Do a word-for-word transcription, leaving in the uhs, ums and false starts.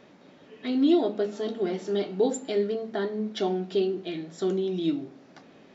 I knew a person who has met both Alvin Tan Cheong Kheng and Sonny Liew